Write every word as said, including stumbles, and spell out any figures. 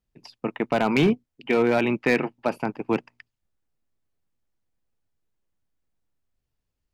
Entonces, porque para mí, yo veo al Inter bastante fuerte.